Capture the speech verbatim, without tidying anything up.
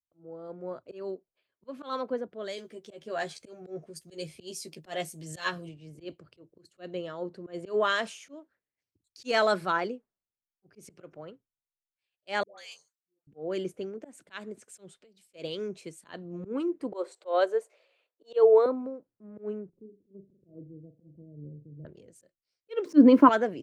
Amo, amo. Eu vou falar uma coisa polêmica, que é que eu acho que tem um bom custo-benefício, que parece bizarro de dizer, porque o custo é bem alto, mas eu acho que ela vale o que se propõe. Ela é boa, eles têm muitas carnes que são super diferentes, sabe, muito gostosas, e eu amo muito os acompanhamentos da mesa. Eu não preciso nem falar da vi